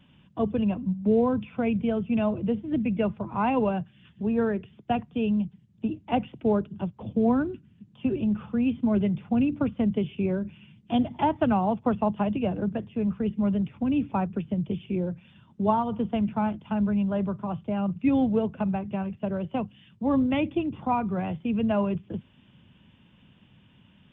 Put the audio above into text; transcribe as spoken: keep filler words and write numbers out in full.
opening up more trade deals. You know, this is a big deal for Iowa. We are expecting the export of corn to increase more than twenty percent this year, and ethanol, of course, all tied together, but to increase more than twenty-five percent this year, while at the same time bringing labor costs down. Fuel will come back down, et cetera. So we're making progress, even though it's a